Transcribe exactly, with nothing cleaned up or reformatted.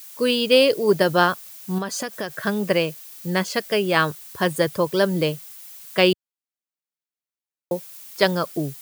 ꯀꯨꯏꯔꯦ ꯎꯗꯕ, ꯃꯁꯛꯀ ꯈꯪꯗ꯭ꯔꯦ, ꯅꯁꯛꯀ ꯌꯥꯝ ꯐꯖꯊꯣꯛꯂꯝꯂꯦ, ꯀꯩ ꯆꯪꯉꯛꯎ꯫